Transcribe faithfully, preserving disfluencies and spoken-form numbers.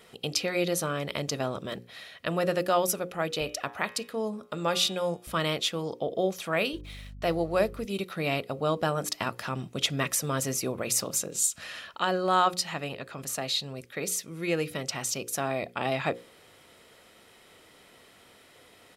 interior design and development, and whether the goals of a project are practical, emotional, financial, or all three, they will work with you to create a well-balanced outcome which maximises your resources. I loved having a conversation with Chris, really fantastic, so I hope